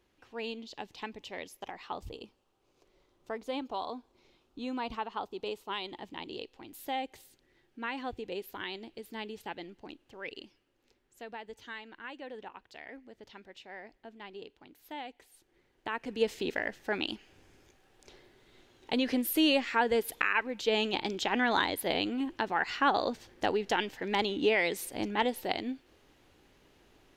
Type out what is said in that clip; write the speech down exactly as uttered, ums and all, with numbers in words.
range of temperatures that are healthy. For example, you might have a healthy baseline of ninety-eight point six. My healthy baseline is ninety-seven point three. So by the time I go to the doctor with a temperature of ninety-eight point six, that could be a fever for me. And you can see how this averaging and generalizing of our health that we've done for many years in medicine